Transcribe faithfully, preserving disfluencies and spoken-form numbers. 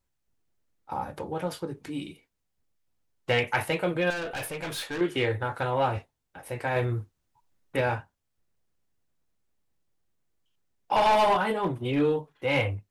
Uh, but what else would it be? Dang, I think I'm gonna, I think I'm screwed here, not gonna lie. I think I'm, yeah. Oh, I know Mew. Dang.